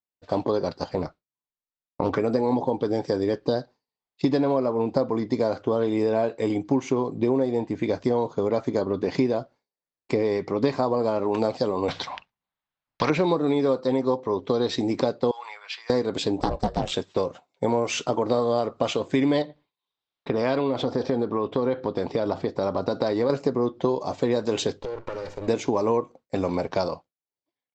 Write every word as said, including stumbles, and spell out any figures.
campo de Cartagena. Aunque no tengamos competencias directas, sí tenemos la voluntad política de actuar y liderar el impulso de una identificación geográfica protegida que proteja, valga la redundancia, lo nuestro. Por eso hemos reunido a técnicos, productores, sindicatos, universidades y representantes del sector. Hemos acordado dar pasos firmes, crear una asociación de productores, potenciar la fiesta de la patata y llevar este producto a ferias del sector para defender su valor en los mercados.